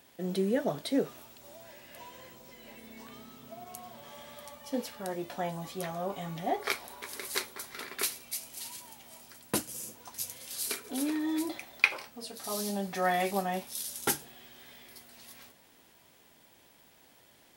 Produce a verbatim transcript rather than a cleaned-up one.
and do yellow too. Since we're already playing with yellow and it. And those are probably going to drag when I